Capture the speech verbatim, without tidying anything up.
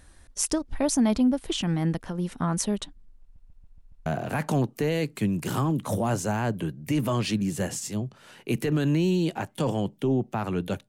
Still personating the fisherman, the Caliph answered, Euh, racontait qu'une grande croisade d'évangélisation était menée à Toronto par le docteur